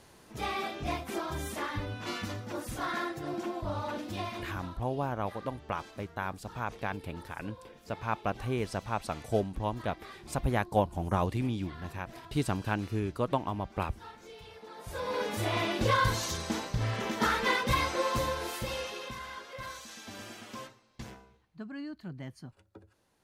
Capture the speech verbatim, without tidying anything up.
ทำเพราะว่าเราก็ต้องปรับไปตามสภาพการแข่งขันสภาพประเทศสภาพสังคมพร้อมกับทรัพยากรของเราที่มีอยู่นะครับที่สำคัญคือก็ต้องเอามาปรับDobro jutro, deco.